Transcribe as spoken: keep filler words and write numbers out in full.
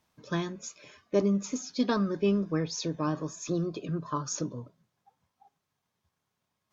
Plants that insisted on living where survival seemed impossible.